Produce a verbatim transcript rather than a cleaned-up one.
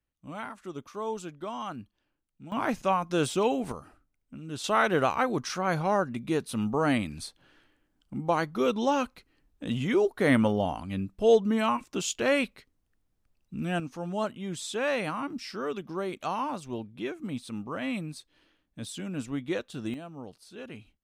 After the crows had gone, I thought this over and decided I would try hard to get some brains. By good luck, you came along and pulled me off the stake. And from what you say, I'm sure the Great Oz will give me some brains as soon as we get to the Emerald City.